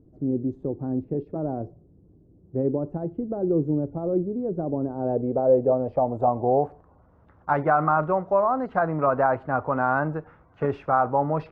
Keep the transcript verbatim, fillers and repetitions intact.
رسمی بیست و پنج کشور است. وی با تاکید بر لزوم فراگیری زبان عربی برای دانش آموزان گفت اگر مردم قرآن کریم را درک نکنند کشور با مشکل